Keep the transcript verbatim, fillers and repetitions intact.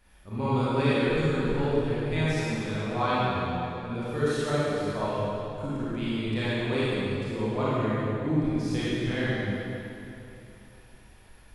A moment later, Cooper pulled him handsomely and aligned him, and the first strike was called, Cooper being again awakened to a wondering, whooping state of merriment.